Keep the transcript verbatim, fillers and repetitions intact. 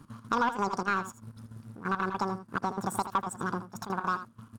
I don't know what's in like making cars. I don't know, I'm freaking, like, get into the sick focus and I can just turn over that.